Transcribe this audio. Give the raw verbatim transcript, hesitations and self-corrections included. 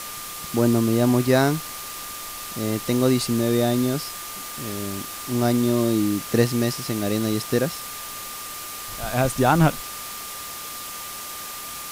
Bueno, me llamo Jan, eh, tengo diecinueve años, eh, un año y tres meses en Arena y Esteras. Er heißt Jan, hat